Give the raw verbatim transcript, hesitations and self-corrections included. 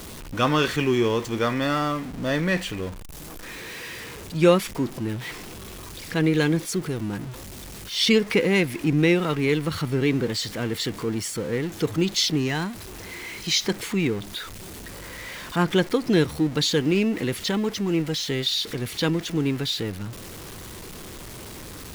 גם מהרכילויות וגם מה, מהאמת שלו. יואב קוטנר, כאן אילנה צוקרמן. שיר כאב עם מאיר אריאל וחברים ברשת א' של כל ישראל, תוכנית שנייה, השתקפויות. ההקלטות נערכו בשנים אלף תשע מאות שמונים ושש עד אלף תשע מאות שמונים ושבע.